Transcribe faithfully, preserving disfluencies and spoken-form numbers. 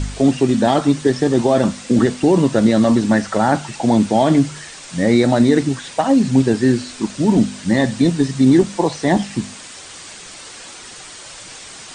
consolidados. A gente percebe agora um retorno também a nomes mais clássicos, como Antônio, né, e a maneira que os pais muitas vezes procuram, né, dentro desse primeiro processo